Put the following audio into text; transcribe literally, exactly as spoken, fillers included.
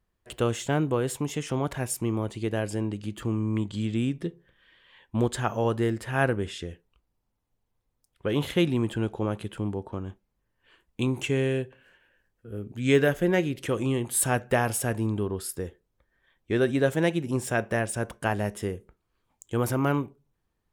داشتن باعث میشه شما تصمیماتی که در زندگیتون میگیرید متعادل تر بشه و این خیلی میتونه کمکتون بکنه. اینکه یه دفعه نگید که این صد درصد این درسته، یا یه دفعه نگید این صد درصد غلطه، یا مثلا من